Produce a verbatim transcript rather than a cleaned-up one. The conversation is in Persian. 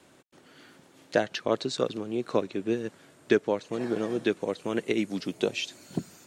در چارت سازمانی کاگبه دپارتمانی به نام دپارتمان A وجود داشت.